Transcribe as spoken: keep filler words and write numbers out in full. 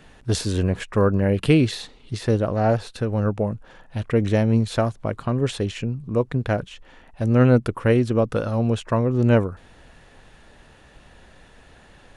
"This is an extraordinary case," he said at last to Winterbourne, after examining South by conversation, look, and touch, and learned that the craze about the elm was stronger than ever.